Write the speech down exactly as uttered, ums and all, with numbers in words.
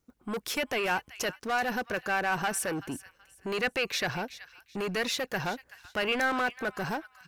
मुख्यतया चत्वारः प्रकाराः सन्ति निरपेक्षः निदर्शकः परिणामात्मकः